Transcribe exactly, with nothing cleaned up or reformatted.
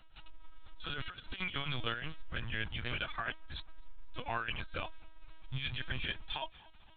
So the first thing you want to learn when you're dealing with a heart is the organ itself. You need to differentiate top